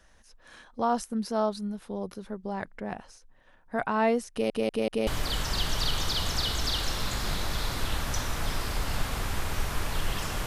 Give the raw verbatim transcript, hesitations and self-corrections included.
lost themselves in the folds of her black dress. Her eyes gave, gave, gave, gave.